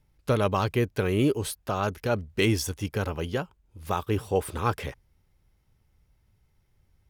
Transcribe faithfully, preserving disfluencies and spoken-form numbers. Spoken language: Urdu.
طلباء کے تئیں استاد کا بے عزتی کا رویہ واقعی خوفناک ہے۔